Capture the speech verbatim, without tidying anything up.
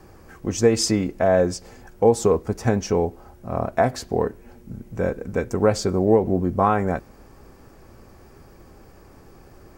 which they see as also a potential uh, export, that, that the rest of the world will be buying that.